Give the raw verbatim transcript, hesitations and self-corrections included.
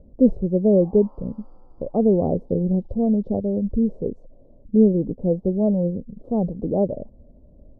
This was a very good thing, for otherwise they would have torn each other in pieces, merely because the one was in front of the other.